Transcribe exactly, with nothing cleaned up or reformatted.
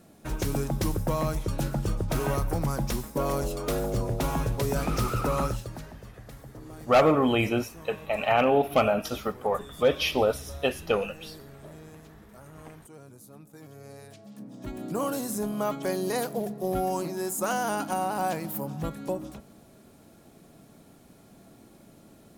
Rebel releases an annual finances report which lists its donors.